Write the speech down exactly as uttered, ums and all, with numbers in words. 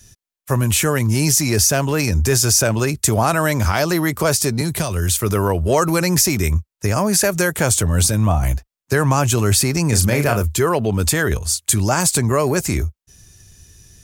From ensuring easy assembly and disassembly to honoring highly requested new colors for their award-winning seating, they always have their customers in mind. Their modular seating is made out of durable materials to last and grow with you.